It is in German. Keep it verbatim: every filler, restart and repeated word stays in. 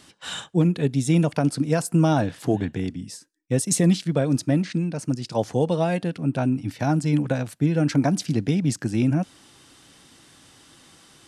Und äh, die sehen doch dann zum ersten Mal Vogelbabys. Ja, es ist ja nicht wie bei uns Menschen, dass man sich darauf vorbereitet und dann im Fernsehen oder auf Bildern schon ganz viele Babys gesehen hat.